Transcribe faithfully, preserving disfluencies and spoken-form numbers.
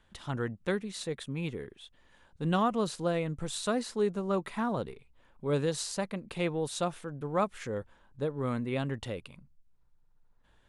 one hundred thirty-six meters, the Nautilus lay in precisely the locality where this second cable suffered the rupture that ruined the undertaking.